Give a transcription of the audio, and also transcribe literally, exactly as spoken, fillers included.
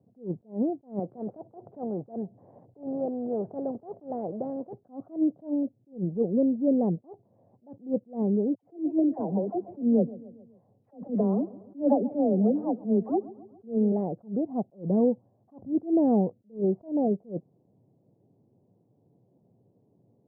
tỉa dáng và chăm sóc tóc cho người dân. Tuy nhiên, nhiều salon tóc lại đang rất khó khăn trong tuyển dụng nhân viên làm tóc, đặc biệt là những sinh viên học ngành tóc chuyên nghiệp. Trong khi đó, nhiều bạn trẻ muốn học nghề tóc nhưng lại không biết học ở đâu, học như thế nào để sau này trở